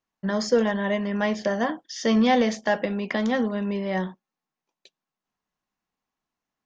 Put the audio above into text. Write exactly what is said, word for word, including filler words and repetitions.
Nauzolanaren emaitza da seinaleztapen bikaina duen bidea.